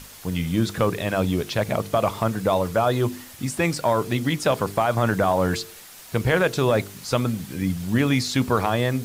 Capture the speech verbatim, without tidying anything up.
When you use code N L U at checkout, it's about a one hundred dollars value. These things are, they retail for five hundred dollars. Compare that to like some of the really super high-end